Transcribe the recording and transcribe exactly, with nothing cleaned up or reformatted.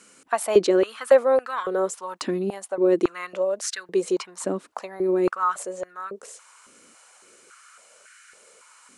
"I say, Jelly, has everyone gone?" asked Lord Tony, as the worthy landlord still busied himself clearing away glasses and mugs.